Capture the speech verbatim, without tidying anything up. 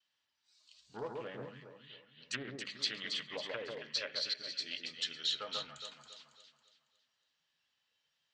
Brooklyn did continue to blockade the Texas city into the summer.